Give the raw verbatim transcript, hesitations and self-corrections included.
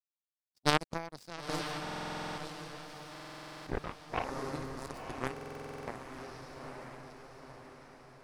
It's not a call to salvation. You're not following.